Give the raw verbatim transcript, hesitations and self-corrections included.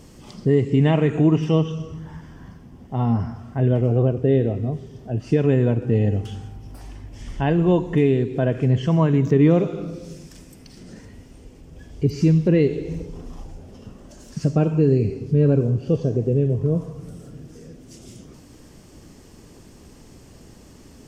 de destinar recursos a, a los vertederos, ¿no? Al cierre de vertederos. Algo que para quienes somos del interior es siempre esa parte de media vergonzosa que tenemos, ¿no?